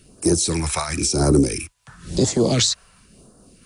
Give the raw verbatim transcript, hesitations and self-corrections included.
gets on the fighting side of me. If you are